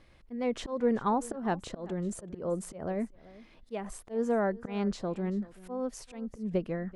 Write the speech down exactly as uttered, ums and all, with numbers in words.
"And their children also have children," said the old sailor. "Yes, those are our grandchildren, full of strength and vigor.